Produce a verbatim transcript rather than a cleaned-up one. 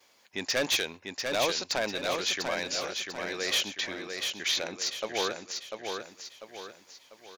The intention, the intention, now is the time to notice your mindset in relation to your sense of worth, of worth, of worth, of worth.